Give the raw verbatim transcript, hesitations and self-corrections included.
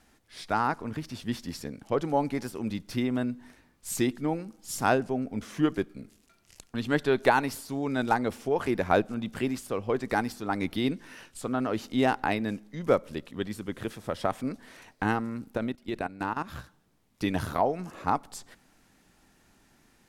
stark und richtig wichtig sind. Heute Morgen geht es um die Themen Segnung, Salbung und Fürbitten. Und ich möchte gar nicht so eine lange Vorrede halten und die Predigt soll heute gar nicht so lange gehen, sondern euch eher einen Überblick über diese Begriffe verschaffen, ähm, damit ihr danach den Raum habt,